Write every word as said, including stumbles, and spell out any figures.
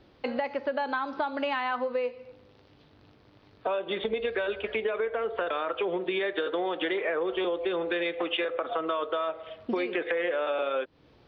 लगदा किसी का नाम सामने आया होवे? जिसमें जो गल की जाए तो सरकार चो हुंदी है, जदों जिहड़े इहो ਜਿਹੇ अहुदे हुंदे ने, कोई चेयरपर्सन का अहुदा, कोई किसी